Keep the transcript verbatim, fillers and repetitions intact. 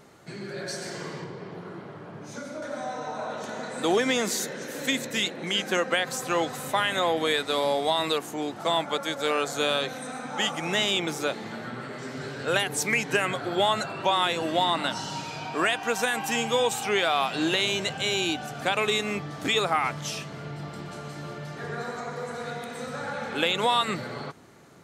The women's fifty meter backstroke final with uh, wonderful competitors, uh, big names. Let's meet them one by one. Representing Austria, lane eight, Caroline Pilhach. Lane one,